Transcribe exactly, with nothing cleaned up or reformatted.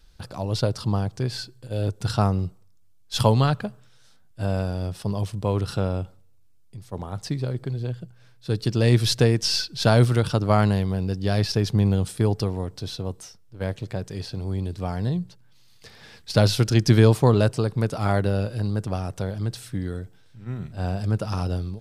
eigenlijk alles uit gemaakt is, uh, te gaan schoonmaken uh, van overbodige informatie, zou je kunnen zeggen. Zodat je het leven steeds zuiverder gaat waarnemen en dat jij steeds minder een filter wordt tussen wat de werkelijkheid is en hoe je het waarneemt. Dus daar is een soort ritueel voor, letterlijk met aarde en met water en met vuur mm. uh, en met adem.